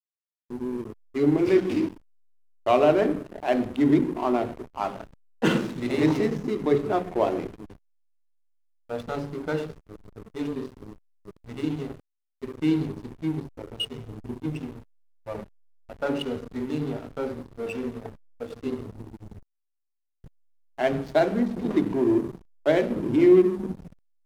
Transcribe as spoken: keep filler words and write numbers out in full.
humility, tolerance, and giving honor to others. This is the Vaishnava quality. Вайшнавские качества – ответственность, смирение, терпение, терпимость по отношению к другим животным, а также стремление оказывать уважение, почтение другим. And service to the Guru when he will